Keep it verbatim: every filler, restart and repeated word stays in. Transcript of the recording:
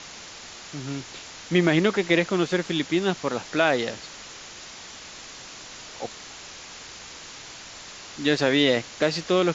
Ujú. Me imagino que querés conocer Filipinas por las playas. O- Ya sabía, casi todos los